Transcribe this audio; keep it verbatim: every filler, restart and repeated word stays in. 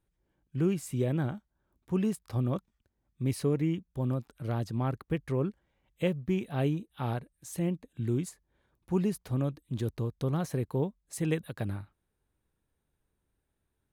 Louisiana police ᱛᱷᱚᱱᱚᱛ, Missouri ᱯᱚᱱᱚᱛ ᱨᱟᱡᱽᱢᱟᱨᱜ petrol, F B I R saint Louis police ᱛᱷᱚᱱᱚᱛ ᱡᱚᱛᱚ ᱛᱚᱞᱟᱥ ᱨᱮᱠᱚ ᱥᱮᱞᱮᱫ ᱟᱠᱟᱱᱟ ᱾